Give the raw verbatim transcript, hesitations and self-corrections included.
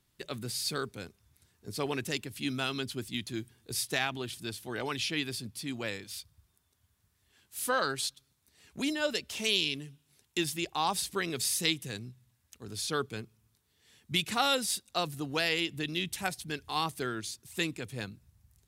of the serpent. And so I want to take a few moments with you to establish this for you. I want to show you this in two ways. First, we know that Cain is the offspring of Satan, or the serpent, because of the way the New Testament authors think of him.